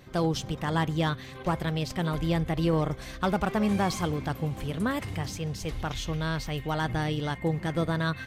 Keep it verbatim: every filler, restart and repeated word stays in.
hospitalària, quatre més que en el dia anterior. El Departament de Salut ha confirmat que cent set persones a Igualada i la Conca d'Òdena